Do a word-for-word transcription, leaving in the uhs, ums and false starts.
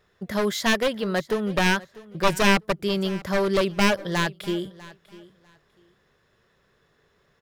ꯅꯤꯡꯊꯧ ꯁꯥꯒꯩꯒꯤ ꯃꯇꯨꯡꯗ ꯒꯖꯥꯄꯇꯤ ꯅꯤꯡꯊꯧ ꯂꯩꯕꯥꯛ ꯂꯥꯛꯈꯤ꯫